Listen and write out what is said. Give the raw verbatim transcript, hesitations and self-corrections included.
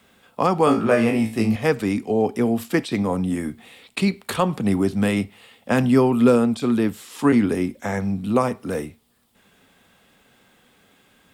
I won't lay anything heavy or ill-fitting on you. Keep company with me, and you'll learn to live freely and lightly.